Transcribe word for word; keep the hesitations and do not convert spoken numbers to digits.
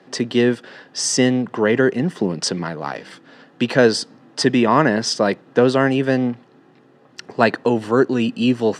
to give sin greater influence in my life. Because to be honest, like those aren't even like overtly evil